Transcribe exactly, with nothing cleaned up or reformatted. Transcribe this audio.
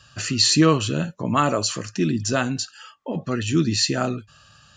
beneficiosa, com ara els fertilitzants, o perjudicial,